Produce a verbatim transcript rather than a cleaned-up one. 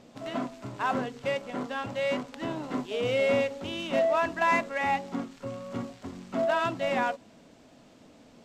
I will catch him someday soon. Yes, he is one black rat. Someday I'll